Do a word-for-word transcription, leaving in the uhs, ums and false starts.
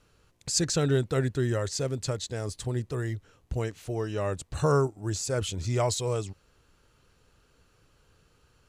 six hundred thirty-three yards, seven touchdowns, twenty-three point four yards per reception. He also has